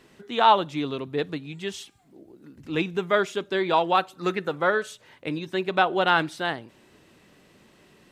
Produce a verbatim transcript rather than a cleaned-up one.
theology a little bit, but you just leave the verse up there. Y'all watch, look at the verse, and you think about what I'm saying.